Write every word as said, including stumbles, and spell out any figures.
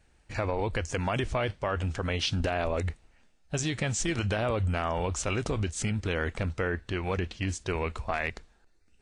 have a look at the Modified Part Information dialog. As you can see, the dialog now looks a little bit simpler compared to what it used to look like.